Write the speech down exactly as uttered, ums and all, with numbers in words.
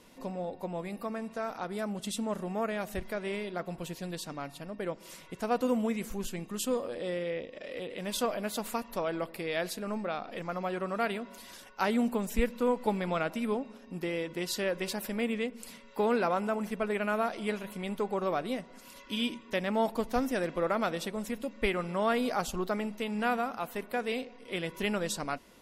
Como, como bien comenta, había muchísimos rumores acerca de la composición de esa marcha, ¿no? Pero estaba todo muy difuso. Incluso eh, en, esos, en esos factos en los que a él se le nombra hermano mayor honorario, hay un concierto conmemorativo de, de, ese, de esa efeméride con la Banda Municipal de Granada y el Regimiento Córdoba diez. Y tenemos constancia del programa de ese concierto, pero no hay absolutamente nada acerca del estreno de esa marcha.